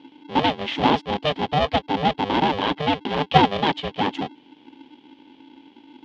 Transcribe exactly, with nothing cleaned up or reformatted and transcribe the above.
મને વિશ્વાસ નથી થતો કે તમે તમારા નાકને ઢાંક્યા વિના છીંક્યા છો.